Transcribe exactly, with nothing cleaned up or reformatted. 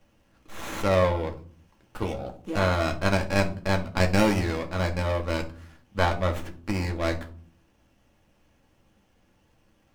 so cool. Yeah. Uh, and, I, and, and I know you, and I know that that must be like